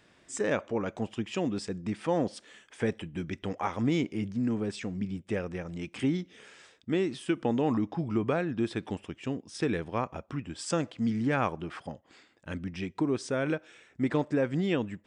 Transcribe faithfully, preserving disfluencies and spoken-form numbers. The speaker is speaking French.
sert pour la construction de cette défense faite de béton armé et d'innovation militaire dernier cri. Mais cependant, le coût global de cette construction s'élèvera à plus de cinq milliards de francs. Un budget colossal, mais quand l'avenir du